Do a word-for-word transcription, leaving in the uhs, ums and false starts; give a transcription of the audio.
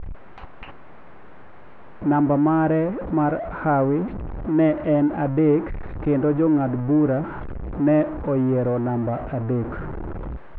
Namba mare mar hawi ne en adek kendo jong'ad bura ne oyiero namba adek.